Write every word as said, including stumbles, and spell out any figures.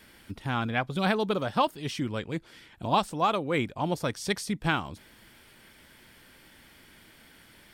in town. And Apple's, you know, I had a little bit of a health issue lately and I lost a lot of weight, almost like sixty pounds.